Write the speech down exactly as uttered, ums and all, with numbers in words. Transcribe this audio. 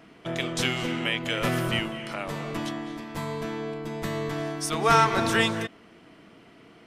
Looking to make a few pounds, so I'ma drink